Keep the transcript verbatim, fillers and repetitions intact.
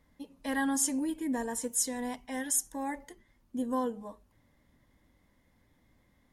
Erano seguiti dalla sezione R Sport di Volvo.